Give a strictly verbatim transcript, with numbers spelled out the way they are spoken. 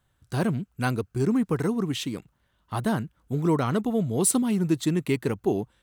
தரம் நாங்க பெருமைப்படுற ஒரு விஷயம், அதான் உங்களோட அனுபவம் மோசமா இருந்துச்சுன்னு கேக்குறப்போ